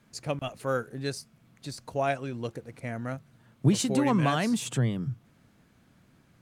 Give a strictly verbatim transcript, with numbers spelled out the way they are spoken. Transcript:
Just come up for just just quietly look at the camera. We should do a mime stream.